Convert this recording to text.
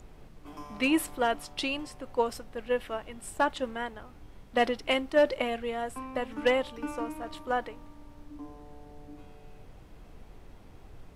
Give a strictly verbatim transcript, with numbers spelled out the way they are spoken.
These floods changed the course of the river in such a manner that it entered areas that rarely saw such flooding.